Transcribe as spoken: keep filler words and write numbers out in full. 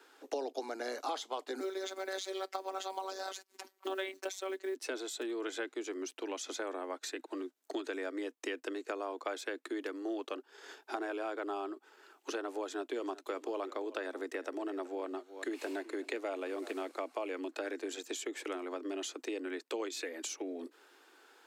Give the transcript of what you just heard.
polku menee asfaltin yli ja se menee sillä tavalla samalla jää sitten. No niin, tässä olikin itse asiassa juuri se kysymys tulossa seuraavaksi, kun kuuntelija miettii, että mikä laukaisee kyiden muuton. Hän oli aikanaan useina vuosina työmatkoja Puolan Kautajärvi-tietä. Monena vuonna kyitä näkyi keväällä jonkin aikaa paljon, mutta erityisesti syksyllä olivat menossa tien yli toiseen suuntaan.